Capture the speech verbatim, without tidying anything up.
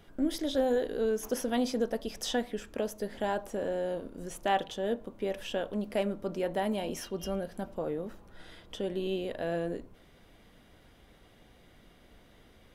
Myślę, że stosowanie się do takich trzech już prostych rad wystarczy. Po pierwsze, unikajmy podjadania i słodzonych napojów, czyli